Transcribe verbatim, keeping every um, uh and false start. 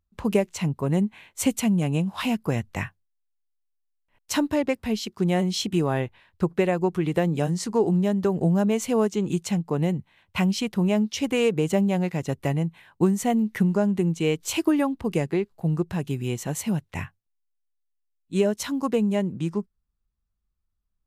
폭약 창고는 세창양행 화약고였다. 천팔백팔십구 년 십이월 독배라고 불리던 연수구 옥년동 옹암에 세워진 이 창고는 당시 동양 최대의 매장량을 가졌다는 운산 금광등지의 채굴용 폭약을 공급하기 위해서 세웠다. 이어 천구백 년 미국